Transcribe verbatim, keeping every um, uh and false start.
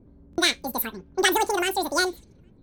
That is disheartening. And Godzilla King of the Monsters at the end,